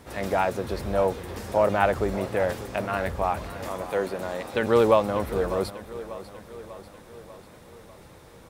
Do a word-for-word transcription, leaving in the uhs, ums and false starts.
ten guys that just know automatically meet there at nine o'clock on a Thursday night. They're really well known for their roast.